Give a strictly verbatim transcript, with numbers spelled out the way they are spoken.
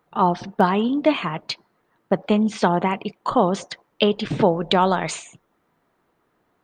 of buying the hat, but then saw that it cost eighty-four dollars.